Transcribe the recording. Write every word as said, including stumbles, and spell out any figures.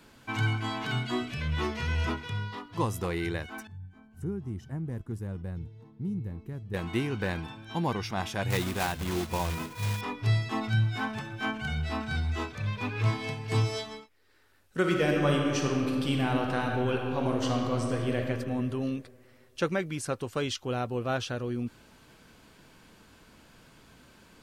Gazdaélet. Föld és ember közelben, minden kedden délben, a Marosvásárhelyi Rádióban. Röviden mai műsorunk kínálatából hamarosan gazdahíreket mondunk. Csak megbízható faiskolából vásároljunk